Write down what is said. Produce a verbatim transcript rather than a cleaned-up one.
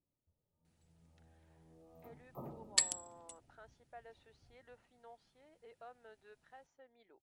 Élu pour euh, principal associé, le financier et homme de presse Milo.